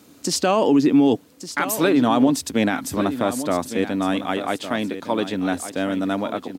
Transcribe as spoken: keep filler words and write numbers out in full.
to start, or was it more? Absolutely no. I wanted to be an actor when I first started, and I, I, I trained at college in Leicester, and then I went. I got